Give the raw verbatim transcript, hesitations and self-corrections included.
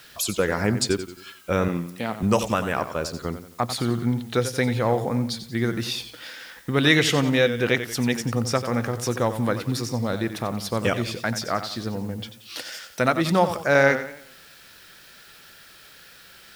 absoluter Geheimtipp, ähm, ja. noch mal mehr abreißen können. Absolut, und das denke ich auch. Und wie gesagt, ich überlege schon, mir direkt zum nächsten Konzert auch eine Karte zu kaufen, weil ich muss das nochmal erlebt haben. Es war wirklich ja. einzigartig, dieser Moment. Dann habe ich noch äh,